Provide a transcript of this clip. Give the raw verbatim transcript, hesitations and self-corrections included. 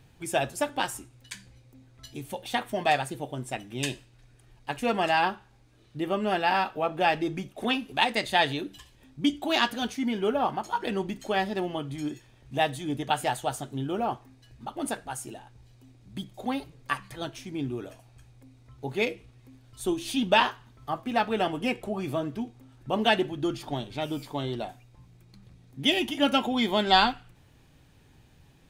Oui, ça, tout ça qui passe. Il faut, chaque fois, il faut qu'on ça gagne. Actuellement, là, devant nous, là, on va regarder Bitcoin, il va être chargé. Bitcoin à trente-huit mille dollars. Je me rappelle, nos Bitcoin, à un moment de la durée, était passé à soixante mille dollars. Par contre, ça qui passe là. Bitcoin à trente-huit mille dollars. OK? So, Shiba, en pile après, là, il y a un cours, il vend tout. Bon, je regarde pour Dogecoin. J'ai Dogecoin là. Il y a qui quand on cours, il vend là.